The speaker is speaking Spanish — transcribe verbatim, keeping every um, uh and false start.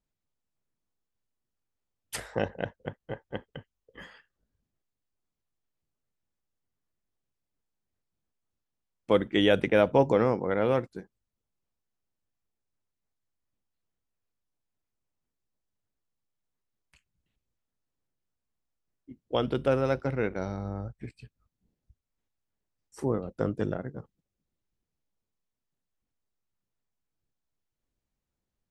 Porque ya te queda poco, ¿no? Para graduarte. ¿Cuánto tarda la carrera, Cristian? Fue bastante larga.